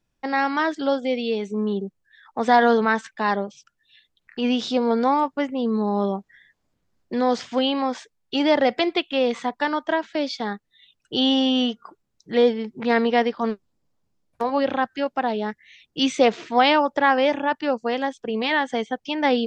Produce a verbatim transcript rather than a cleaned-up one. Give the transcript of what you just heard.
nada más los de diez mil, o sea, los más caros. Y dijimos, no, pues ni modo. Nos fuimos y de repente que sacan otra fecha y le, mi amiga dijo, no voy rápido para allá y se fue otra vez rápido, fue de las primeras a esa tienda